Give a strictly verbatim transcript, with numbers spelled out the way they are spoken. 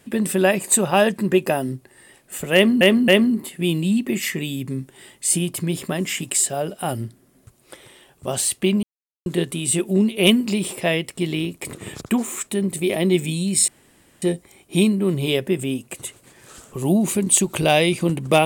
vielleicht zu halten begann. Fremd, fremd, wie nie beschrieben, sieht mich mein Schicksal an. Was bin ich unter diese Unendlichkeit gelegt, duftend wie eine Wiese, hin und her bewegt, rufend zugleich und bang,